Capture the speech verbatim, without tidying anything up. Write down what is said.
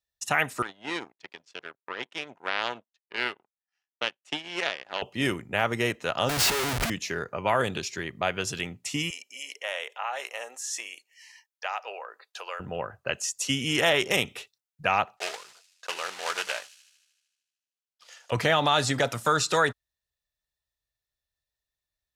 It's time for you to consider breaking ground too. Let T E A help you navigate the uncertain future of our industry by visiting T E A inc dot org to learn more. That's T E A inc dot org to learn more today. Okay, Almaz, you've got the first story.